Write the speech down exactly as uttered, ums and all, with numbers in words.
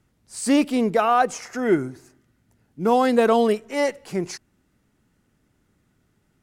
seeking God's truth, knowing that only it can